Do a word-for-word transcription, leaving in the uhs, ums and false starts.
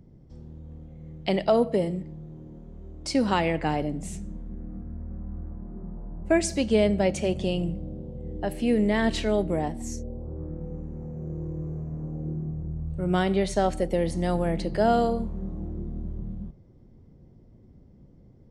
and open to higher guidance. First, begin by taking a few natural breaths. Remind yourself that there is nowhere to go,